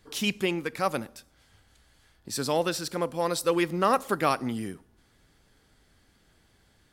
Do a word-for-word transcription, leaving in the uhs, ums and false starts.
keeping the covenant. He says, all this has come upon us, though we have not forgotten you.